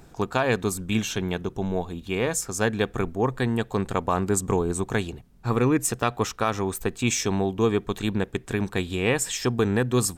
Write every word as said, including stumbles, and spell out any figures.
Кликає до збільшення допомоги ЄС задля приборкання контрабанди зброї з України. Гаврилиця також каже у статті, що Молдові потрібна підтримка ЄС, щоб не дозволити